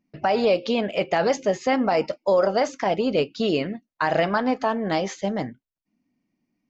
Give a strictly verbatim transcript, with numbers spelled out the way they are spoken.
Epaiekin eta beste zenbait ordezkarirekin harremanetan naiz hemen.